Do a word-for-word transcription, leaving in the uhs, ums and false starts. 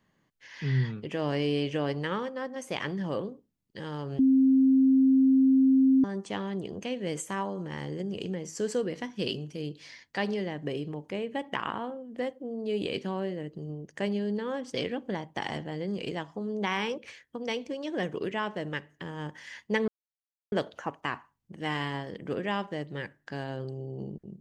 Ừ. rồi rồi nó nó nó sẽ ảnh hưởng ờ, cho những cái về sau mà Linh nghĩ mà xui xui bị phát hiện thì coi như là bị một cái vết đỏ, vết như vậy thôi là coi như nó sẽ rất là tệ, và Linh nghĩ là không đáng. Không đáng, thứ nhất là rủi ro về mặt ờ, năng lực học tập, và rủi ro về mặt ờ,